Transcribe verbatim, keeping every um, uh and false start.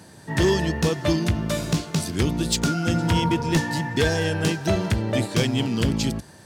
Дунь упаду, звездочку на небе для тебя я найду, дыханием ночи